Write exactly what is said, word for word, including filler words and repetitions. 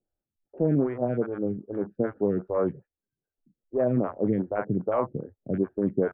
can we have it in a, in a sense where it's like, yeah, I don't know. Again, back to the dog thing. I just think that